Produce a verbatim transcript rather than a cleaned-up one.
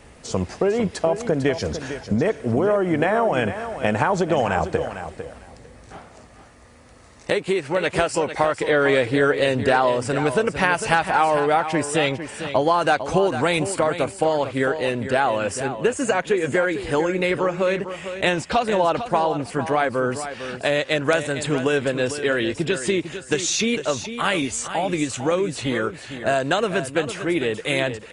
Some pretty Some tough pretty conditions. Tough conditions. Nick, where Nick, are you now, and, and how's it going, how's out, it there? going out there? Hey Keith, we're in the Kessler Park area here in Dallas, and within the past half hour we're actually seeing a lot of that cold rain start to fall here in Dallas. And this is actually a very hilly neighborhood, and it's causing a lot of problems for drivers and residents who live in this area. You can just see the sheet of ice, all these roads here, uh, none of it's been treated, and